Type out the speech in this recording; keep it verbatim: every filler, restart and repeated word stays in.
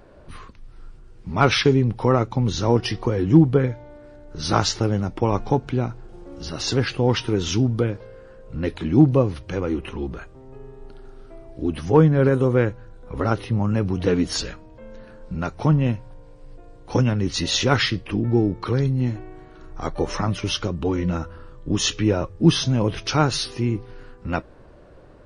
Marševim korakom za oči koje ljube, zastave na pola koplja, za sve što oštre zube, nek ljubav pevaju trube. U dvojne redove vratimo nebu device, na konje konjanici sjaši tugo u klenje, ako francuska bojna uspija usne od časti na